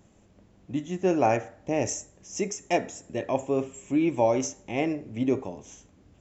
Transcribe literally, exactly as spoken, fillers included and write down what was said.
Digital Life tests six apps that offer free voice and video calls